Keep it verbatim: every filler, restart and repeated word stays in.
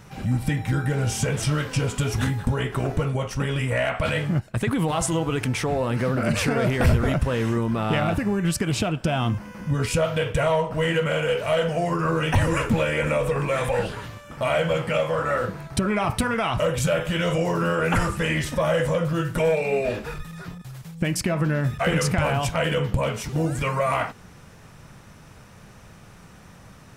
You think you're gonna censor it just as we break open what's really happening? I think we've lost a little bit of control on Governor Ventura here in the replay room. Uh, yeah, I think we're just gonna shut it down. We're shutting it down? Wait a minute, I'm ordering you to play another level. I'm a governor. Turn it off, turn it off. Executive order, interface five hundred goal. Thanks, Governor. Thanks, Kyle. Item punch, item punch, move the rock.